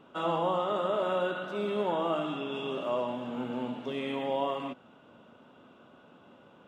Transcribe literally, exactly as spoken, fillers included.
السماوات والأرض